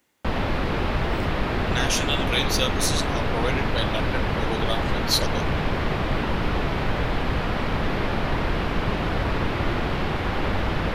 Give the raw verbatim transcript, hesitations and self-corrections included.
National Rail services are provided by London Overground and Southern.